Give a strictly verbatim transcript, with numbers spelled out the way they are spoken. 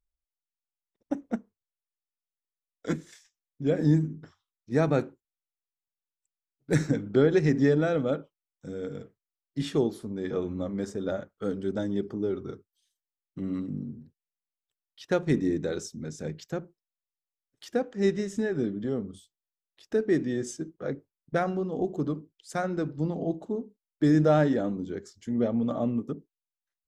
Ya in- ya bak, böyle hediyeler var. Ee, iş olsun diye alınan, mesela önceden yapılırdı. Hmm, kitap hediye edersin mesela. Kitap kitap hediyesi nedir biliyor musun? Kitap hediyesi, bak, ben bunu okudum. Sen de bunu oku. Beni daha iyi anlayacaksın. Çünkü ben bunu anladım.